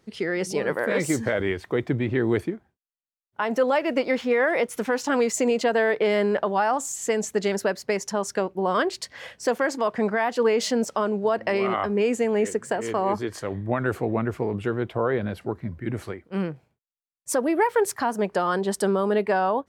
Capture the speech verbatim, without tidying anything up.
Curious well, Universe. Thank you, Patty. It's great to be here with you. I'm delighted that you're here. It's the first time we've seen each other in a while since the James Webb Space Telescope launched. So first of all, congratulations on what wow. an amazingly it, successful... It, it's a wonderful, wonderful observatory, and it's working beautifully. Mm. So we referenced Cosmic Dawn just a moment ago.